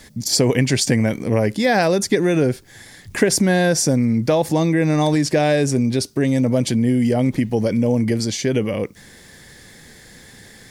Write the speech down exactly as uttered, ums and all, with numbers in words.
so interesting that we're like, yeah, let's get rid of Christmas and Dolph Lundgren and all these guys and just bring in a bunch of new young people that no one gives a shit about.